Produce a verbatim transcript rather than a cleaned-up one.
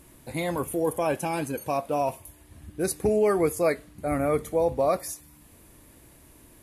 a hammer four or five times and it popped off. This pooler was like, I don't know, twelve bucks.